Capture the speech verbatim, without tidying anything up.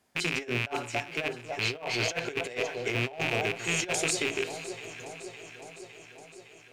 L'article Georges Jacotet est membre de plusieurs sociétés.